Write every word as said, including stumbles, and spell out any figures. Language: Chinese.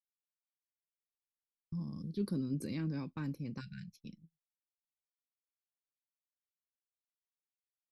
哦，就可能怎样都要半天大半天。